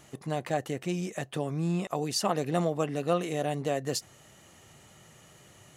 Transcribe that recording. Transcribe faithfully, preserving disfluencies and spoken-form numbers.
وتنا کاتێکەی ئەتۆمی ئەوەی ساڵێک لەمەوبەر لەگەڵ ئێراندا دەست